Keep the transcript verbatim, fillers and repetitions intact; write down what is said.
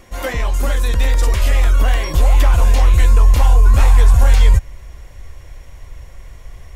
Fam, presidential campaign. Got 'em working the poll, niggas bringing